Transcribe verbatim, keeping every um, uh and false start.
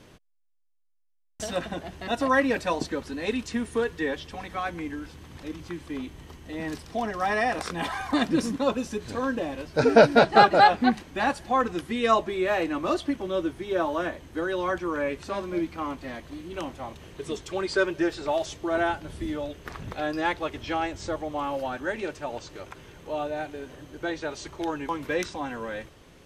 That's a radio telescope. It's an eighty-two foot dish, twenty-five meters, eighty-two feet, and it's pointed right at us now. I just noticed it turned at us. But, uh, that's part of the V L B A. Now, most people know the V L A, Very Large Array. You saw the movie Contact. You know what I'm talking about. It's those twenty-seven dishes all spread out in the field, and they act like a giant several mile wide radio telescope. Well, that, uh, based out of Socorro, New York, baseline array.